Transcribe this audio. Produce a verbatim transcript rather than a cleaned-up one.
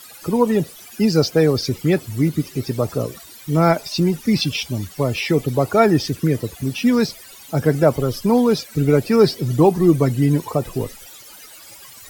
крови и заставил Сехмет выпить эти бокалы. На семитысячном по счету бокале Сехмет отключилась, а когда проснулась, превратилась в добрую богиню Хатхор.